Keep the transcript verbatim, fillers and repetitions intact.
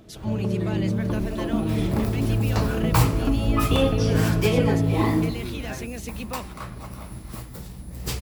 Municipales, Berta Fendero, en principio repetiría las personas elegidas en ese equipo.